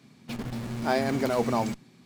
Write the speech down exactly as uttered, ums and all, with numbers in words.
I am going to open all